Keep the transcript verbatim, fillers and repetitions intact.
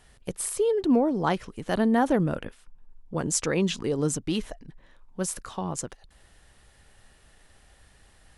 it seemed more likely that another motive, one strangely Elizabethan, was the cause of it.